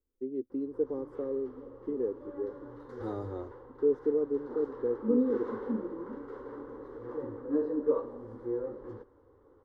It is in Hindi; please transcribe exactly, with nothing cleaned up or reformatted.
ठीक है, तीन से पाँच साल की रहती है। हाँ हाँ। तो उसके बाद उनका